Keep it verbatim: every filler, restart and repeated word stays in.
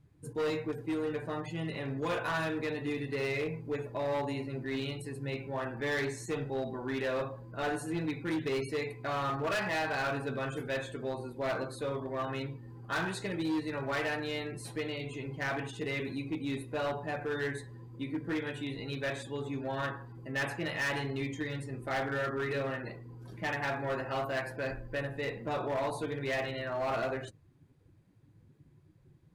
This is Blake with Fueling to Function, and what I'm going to do today with all these ingredients is make one very simple burrito. Uh, this is going to be pretty basic. Um, what I have out is a bunch of vegetables, is why it looks so overwhelming. I'm just going to be using a white onion, spinach, and cabbage today, but you could use bell peppers. You could pretty much use any vegetables you want, and that's going to add in nutrients and fiber to our burrito and kind of have more of the health aspect benefit, but we're also going to be adding in a lot of other stuff.